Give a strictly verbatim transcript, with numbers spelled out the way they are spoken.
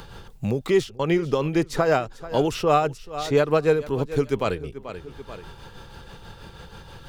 মুকেশ অনিল দ্বন্দ্বের ছায়া অবশ্য আজ শেয়ার বাজারে প্রভাব ফেলতে পারেনি।